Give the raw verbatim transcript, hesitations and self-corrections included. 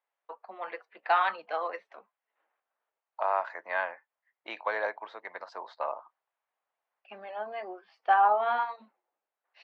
cómo lo explicaban y todo esto. Ah, genial. ¿Y cuál era el curso que menos te gustaba? Que menos me gustaba,